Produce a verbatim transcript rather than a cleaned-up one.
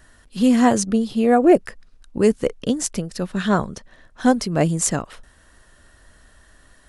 He has been here a week, with the instinct of a hound, hunting by himself.